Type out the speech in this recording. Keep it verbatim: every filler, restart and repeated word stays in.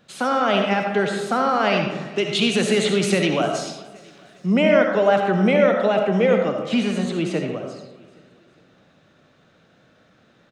Sign after sign that Jesus is who he said he was. Miracle after miracle after miracle, Jesus is who he said he was.